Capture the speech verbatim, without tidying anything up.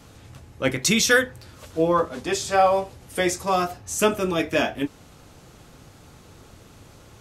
like a t-shirt or a dish towel, face cloth, something like that. And